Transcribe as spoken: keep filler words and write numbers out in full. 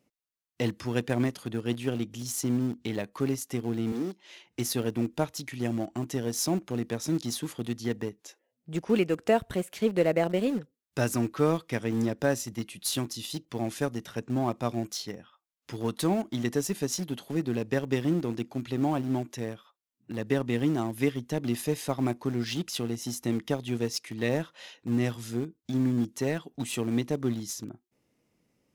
Elle pourrait permettre de réduire les glycémies et la cholestérolémie et serait donc particulièrement intéressante pour les personnes qui souffrent de diabète. Du coup, les docteurs prescrivent de la berbérine? Pas encore, car il n'y a pas assez d'études scientifiques pour en faire des traitements à part entière. Pour autant, il est assez facile de trouver de la berbérine dans des compléments alimentaires. La berbérine a un véritable effet pharmacologique sur les systèmes cardiovasculaires, nerveux, immunitaires ou sur le métabolisme.